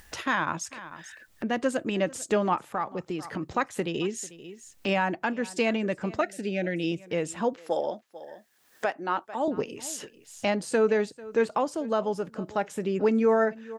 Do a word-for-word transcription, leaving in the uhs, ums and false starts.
task. And that doesn't mean it's still not fraught with these complexities. And understanding the complexity underneath is helpful, but not always. And so there's there's also levels of complexity when you're